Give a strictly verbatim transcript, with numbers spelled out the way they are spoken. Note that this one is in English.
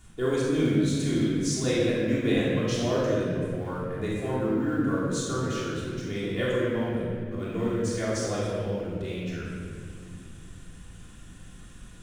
There was news, too, that Slade had a new band much larger than before, and they formed a rear guard of skirmishers which made every moment of a Northern Scout's life a moment of danger.